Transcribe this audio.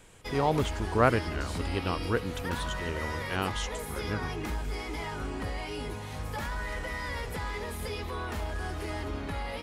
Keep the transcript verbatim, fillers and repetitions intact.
He almost regretted now that he had not written to Missus Dale and asked for an interview.